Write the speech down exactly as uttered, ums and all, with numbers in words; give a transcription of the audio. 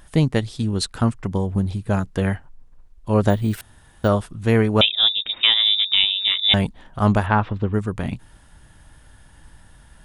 think that he was comfortable when he got there, or that he felt very well on behalf of the riverbank.